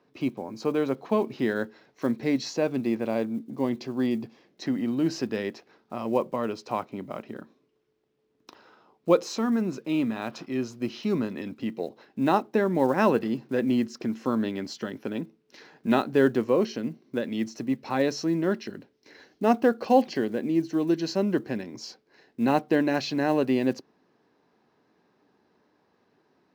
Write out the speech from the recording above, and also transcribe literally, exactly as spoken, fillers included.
people. And so there's a quote here from page seventy that I'm going to read to elucidate uh, what Barth is talking about here. What sermons aim at is the human in people, not their morality that needs confirming and strengthening, not their devotion that needs to be piously nurtured, not their culture that needs religious underpinnings, not their nationality and its